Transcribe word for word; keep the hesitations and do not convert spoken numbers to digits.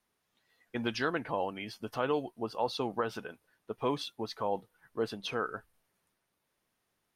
In the German colonies, the title was also "resident"; the post was called "Residentur".